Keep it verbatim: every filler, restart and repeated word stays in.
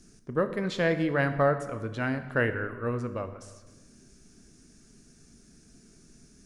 The broken, shaggy ramparts of the giant crater rose above us.